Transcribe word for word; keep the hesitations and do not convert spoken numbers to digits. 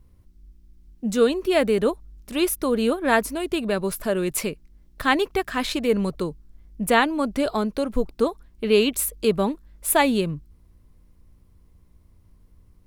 জৈন্তিয়াদেরও ত্রিস্তরীয় রাজনৈতিক ব্যবস্থা রয়েছে, খানিকটা খাসিদের মতো, যার মধ্যে অন্তর্ভুক্ত রেইডস এবং সাইয়েম।